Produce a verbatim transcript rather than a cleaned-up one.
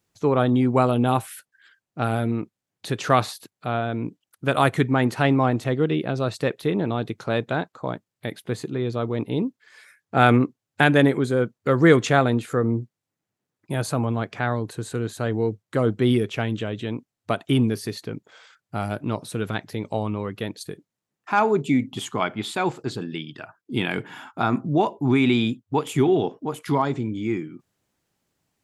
thought I knew well enough um, to trust um, that I could maintain my integrity as I stepped in, and I declared that quite explicitly as I went in. Um, and then it was a, a real challenge from, you know, someone like Carol to sort of say, well, go be a change agent, but in the system, uh, not sort of acting on or against it. How would you describe yourself as a leader? You know, um, what really, what's your, what's driving you?